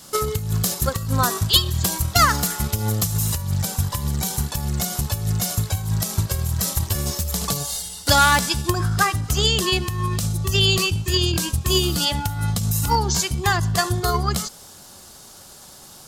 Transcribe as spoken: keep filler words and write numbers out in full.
Посмотрите так. В садик мы ходили, тили, тили, тили, кушать нас там научили.